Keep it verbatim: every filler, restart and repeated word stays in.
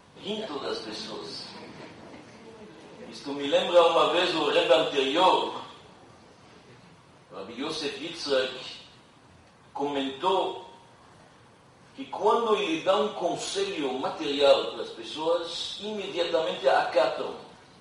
vínculo das pessoas. Isto me lembra uma vez o Rebbe anterior, Rabbi Yosef Yitzhak, comentou que quando ele dá um conselho material para as pessoas, imediatamente acatam.